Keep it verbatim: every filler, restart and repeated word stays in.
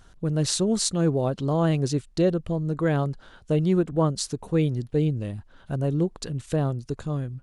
When they saw Snow White lying as if dead upon the ground, they knew at once the queen had been there, and they looked and found the comb.